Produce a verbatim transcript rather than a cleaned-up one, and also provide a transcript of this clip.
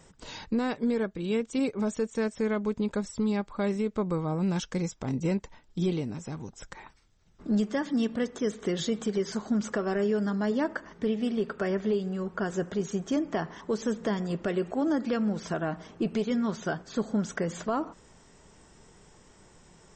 На мероприятии в Ассоциации работников СМИ Абхазии побывала наш корреспондент Елена Заводская. Недавние протесты жителей Сухумского района Маяк привели к появлению указа президента о создании полигона для мусора и переноса Сухумской свалки